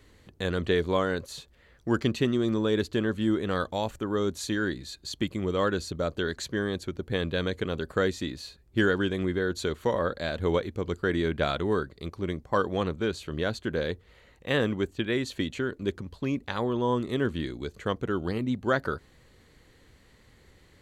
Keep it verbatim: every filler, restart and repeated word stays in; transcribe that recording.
And I'm Dave Lawrence. We're continuing the latest interview in our Off the Road series, speaking with artists about their experience with the pandemic and other crises. Hear everything we've aired so far at hawaii public radio dot org, including part one of this from yesterday, and with today's feature, the complete hour-long interview with trumpeter Randy Brecker.